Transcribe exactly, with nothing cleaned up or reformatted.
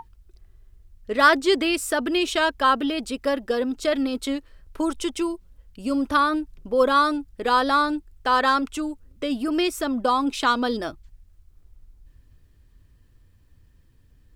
राज्य दे सभनें शा काबले जिकर गर्म झरनें च फुरचचू, युमथांग, बोरांग, रालांग, ताराम चू ते युमे समडौंग शामल न।